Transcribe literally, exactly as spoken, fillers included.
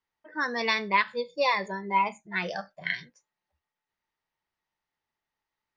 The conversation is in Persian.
کاملا دقیقی از آن دست نیافته‌اند.